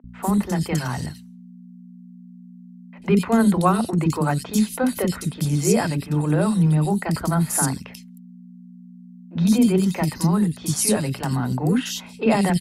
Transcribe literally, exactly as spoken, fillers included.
Fente latérale. Des points droits ou décoratifs peuvent être utilisés avec l'ourleur numéro quatre-vingt-cinq. Guidez délicatement le tissu avec la main gauche et adaptez